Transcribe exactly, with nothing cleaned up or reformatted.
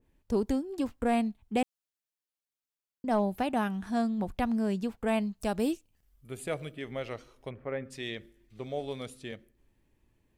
Thủ tướng Ukraine đến đầu phái đoàn hơn một trăm người Ukraine cho biết.